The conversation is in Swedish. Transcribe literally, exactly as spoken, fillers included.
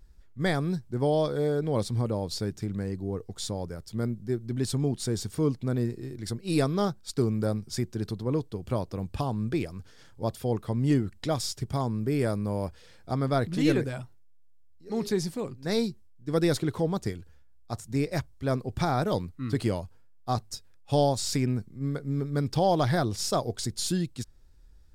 Men det var eh, några som hörde av sig till mig igår och sa det att men det, det blir så motsägelsefullt när ni liksom ena stunden sitter i Toto Balotto och pratar om pannben och att folk har mjukglass till pannben och ja men verkligen. Blir det det? Motsägelsefullt? Nej, det var det jag skulle komma till. Att det är äpplen och päron mm. tycker jag. Att ha sin m- mentala hälsa och sitt psykiska